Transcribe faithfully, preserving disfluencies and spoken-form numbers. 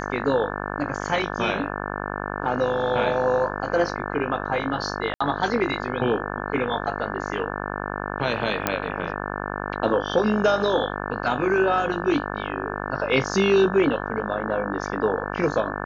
けど、なんか最近、はい、あのーはい、新しく車買いまして、あ、まあ、初めて自分の車を買ったんですよ。はいはいはいはい。あの、ホンダの ダブリューアールブイ っていう、なんか エスユーブイ の車になるんですけど、ヒロさん、